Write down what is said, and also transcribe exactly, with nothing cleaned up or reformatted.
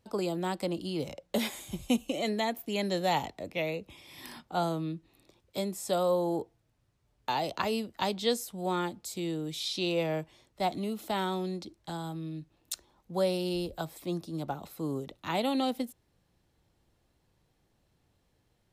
Luckily, I'm not going to eat it. And that's the end of that, okay? Um, and so I, I, I just want to share that newfound um, way of thinking about food. I don't know if it's